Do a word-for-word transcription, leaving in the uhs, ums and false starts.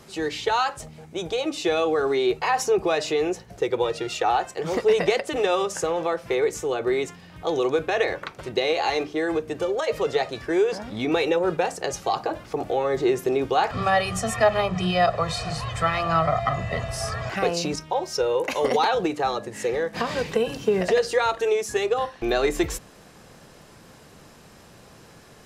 It's Your Shot, the game show where we ask some questions, take a bunch of shots, and hopefully get to know some of our favorite celebrities a little bit better. Today, I am here with the delightful Jackie Cruz. You might know her best as Flocka from Orange is the New Black. Maritza's got an idea, or she's drying out her armpits. Hi. But she's also a wildly talented singer. Oh, thank you. Just dropped a new single, Melly six.